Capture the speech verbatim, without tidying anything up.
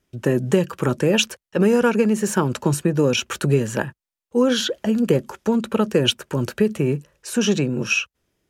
da DECO Proteste, a maior organização de consumidores portuguesa. Hoje, em deco ponto proteste ponto pt, sugerimos